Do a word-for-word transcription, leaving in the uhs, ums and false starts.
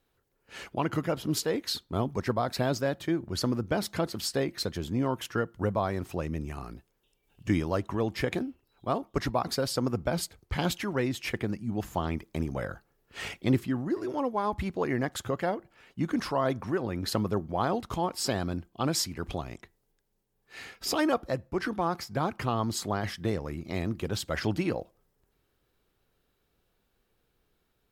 Want to cook up some steaks? Well, ButcherBox has that too, with some of the best cuts of steak, such as New York strip, ribeye, and filet mignon. Do you like grilled chicken? Well, ButcherBox has some of the best pasture-raised chicken that you will find anywhere. And if you really want to wow people at your next cookout, you can try grilling some of their wild-caught salmon on a cedar plank. Sign up at butcherbox.com slash daily and get a special deal.